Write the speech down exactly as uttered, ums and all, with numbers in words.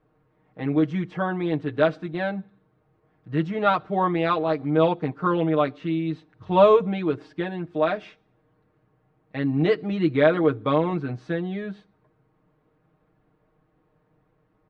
And would you turn me into dust again? Did you not pour me out like milk and curdle me like cheese, clothe me with skin and flesh, and knit me together with bones and sinews?